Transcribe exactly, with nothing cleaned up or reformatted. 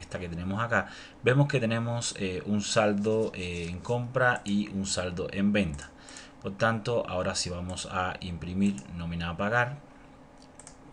esta que tenemos acá, vemos que tenemos eh, un saldo eh, en compra y un saldo en venta. Por tanto, ahora sí vamos a imprimir nómina a pagar.